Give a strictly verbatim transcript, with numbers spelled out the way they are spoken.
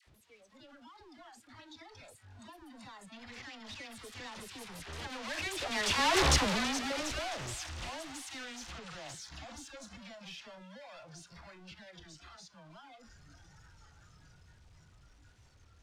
Your bottom dust behind campus. Button-the-flies neighborhood appearances throughout the season. From the workers in your town to Williamsburg Hills. As the series progressed, episodes began to show more of the supporting character's personal life.